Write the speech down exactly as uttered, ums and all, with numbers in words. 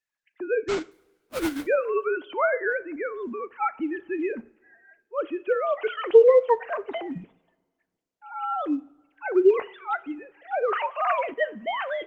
Because I think you got a little bit of swagger. I think you got a little bit of cockiness in you. Once you turn off the um, I was a little cockiness. I don't know how it's a balance.